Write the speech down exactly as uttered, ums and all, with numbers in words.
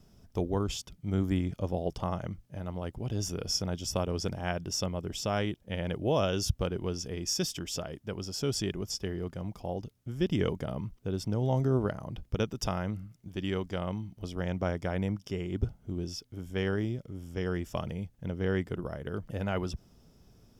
the worst movie of all time. And I'm like, what is this? And I just thought it was an ad to some other site. And it was, but it was a sister site that was associated with Stereogum called Videogum that is no longer around. But at the time, Videogum was ran by a guy named Gabe, who is very, very funny and a very good writer. And I was